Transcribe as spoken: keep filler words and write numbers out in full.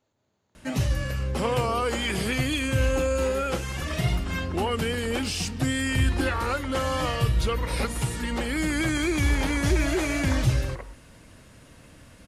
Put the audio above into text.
هاي هي ومش بيدي على جرح السنين.